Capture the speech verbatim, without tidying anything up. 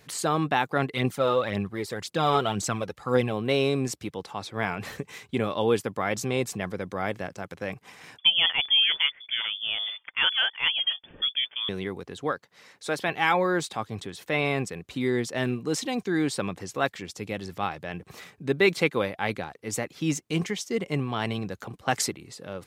some background info and research done on some of the perennial names people toss around. You know, always the bridesmaids, never the bride, that type of thing. Familiar with his work. So I spent hours talking to his fans and peers and listening through some of his lectures to get his vibe. And the big takeaway I got is that he's interested in mining the complexities of